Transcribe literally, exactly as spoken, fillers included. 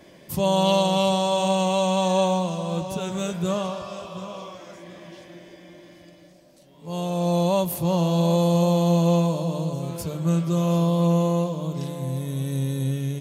فاطمه داری ما فاطمه داری